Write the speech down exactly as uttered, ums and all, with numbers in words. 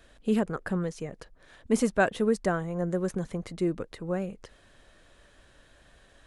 He had not come as yet. Missus Boucher was dying, and there was nothing to do but to wait.